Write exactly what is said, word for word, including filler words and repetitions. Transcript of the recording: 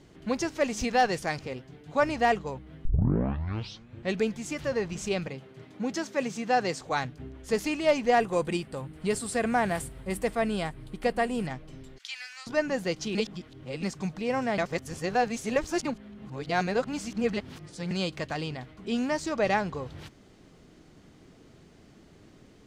Muchas felicidades, Ángel. Juan Hidalgo. El veintisiete de diciembre. Muchas felicidades, Juan. Cecilia Hidalgo Brito y a sus hermanas Estefanía y Catalina, quienes nos ven desde Chile. Ellos cumplieron años de edad y se les Sonia y Catalina. Ignacio Verango.